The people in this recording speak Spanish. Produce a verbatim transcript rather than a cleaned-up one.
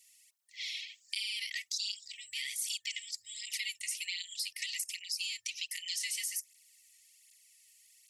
Eh, aquí en Colombia sí tenemos como diferentes géneros musicales que nos identifican. No sé si has